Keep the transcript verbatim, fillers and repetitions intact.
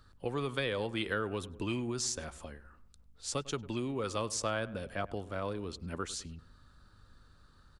Over the vale the air was blue as sapphire, such a blue as outside that Apple Valley was never seen.